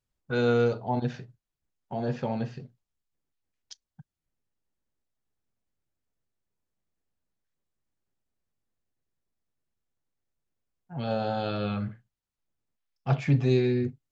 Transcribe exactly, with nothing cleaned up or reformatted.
Euh, en effet, en effet, en effet. Euh, as-tu des,